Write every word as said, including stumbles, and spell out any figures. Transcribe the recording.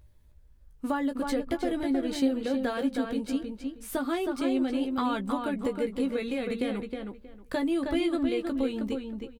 వాళ్లకు చట్టపరమైన విషయంలో దారి చూపించి, సహాయం చేయమని ఆ అడ్వొకేట్ దగ్గరికి వెళ్లి అడిగాను, కానీ ఉపయోగం లేకపోయింది.